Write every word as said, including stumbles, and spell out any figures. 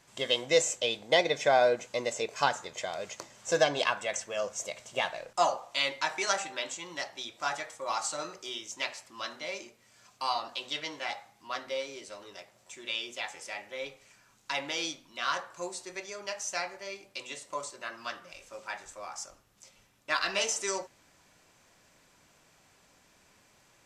giving this a negative charge and this a positive charge, so then the objects will stick together. Oh, and I feel I should mention that the project for Awesome is next Monday, um, and given that Monday is only like two days after Saturday, I may not post a video next Saturday and just post it on Monday for Project for Awesome. Now, I may still